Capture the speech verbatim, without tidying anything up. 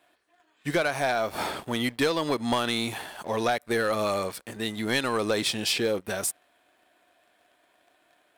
you got to have, when you're dealing with money or lack thereof, and then you're in a relationship that's